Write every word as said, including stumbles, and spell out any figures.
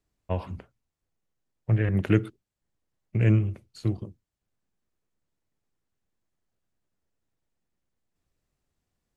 brauchen und eben Glück von innen suchen.